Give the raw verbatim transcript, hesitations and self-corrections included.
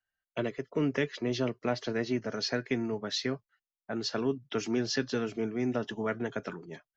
En aquest context neix el Pla Estratègic de Recerca i Innovació en Salut dos mil setze dos mil vint del Govern de Catalunya.